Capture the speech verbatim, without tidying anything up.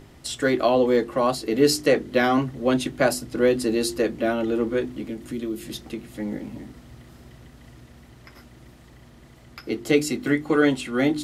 straight all the way across. It is stepped down. Once you pass the threads, it is stepped down a little bit. You can feel it if you stick your finger in here. It takes a three quarter inch wrench